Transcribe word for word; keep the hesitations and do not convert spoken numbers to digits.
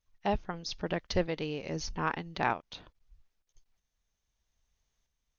Ephraim's productivity is not in doubt.